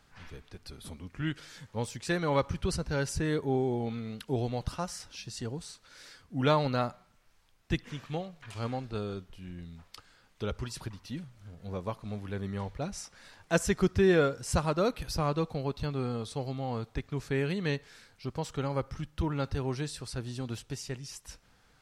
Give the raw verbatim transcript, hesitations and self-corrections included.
vous avez peut-être sans doute lu, grand succès, mais on va plutôt s'intéresser au, au roman Traces chez Syros, où là on a techniquement vraiment de, du, de la police prédictive. On va voir comment vous l'avez mis en place. À ses côtés, euh, Sarah Dock. Sarah Dock, on retient de son roman euh, Techno-Féerie, mais je pense que là on va plutôt l'interroger sur sa vision de spécialiste